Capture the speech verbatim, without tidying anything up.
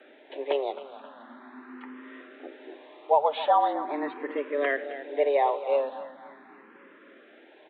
convenient. What we're showing in this particular video is